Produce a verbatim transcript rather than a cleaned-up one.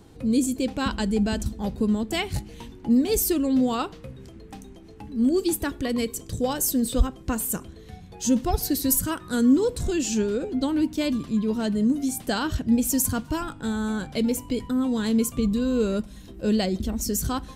N'hésitez pas à débattre en commentaire. Mais selon moi, Movie Star Planet trois, ce ne sera pas ça. Je pense que ce sera un autre jeu dans lequel il y aura des Movie Stars, mais ce sera pas un M S P un ou un M S P deux euh, euh, like. Hein. Ce sera